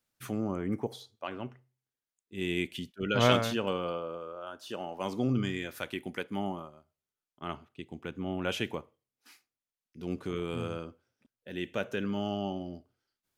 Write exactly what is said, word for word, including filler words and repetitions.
font euh, une course, par exemple, et qui te lâchent Ouais, un ouais. tir, euh, un tir en vingt secondes, mais enfin, qui est complètement, euh, voilà, qui est complètement lâché, quoi. Donc, Hmm. euh, elle est pas tellement.